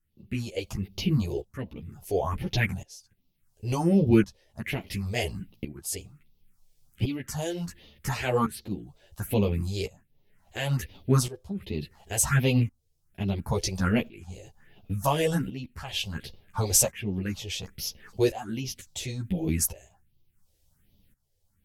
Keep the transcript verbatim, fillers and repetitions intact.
be a continual problem for our protagonist. Nor would attracting men, it would seem. He returned to Harrow School the following year, and was reported as having, and I'm quoting directly here, violently passionate homosexual relationships with at least two boys there.